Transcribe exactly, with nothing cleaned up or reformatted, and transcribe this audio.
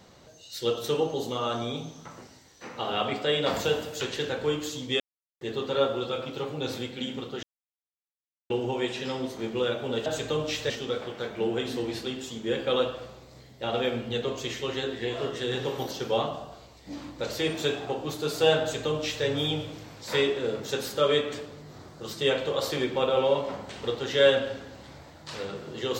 Slepcovo poznání. A já bych tady napřed přečetl takový příběh. Je to teda, bude taky trochu nezvyklý, protože dlouho většinou z Bible jako nečtu. Přitom čteš tu tak, tak dlouhý souvislý příběh, ale já nevím, mně to přišlo, že, že, je, to, že je to potřeba. Tak si před, pokuste se při tom čtení si e, představit, prostě jak to asi vypadalo, protože e, že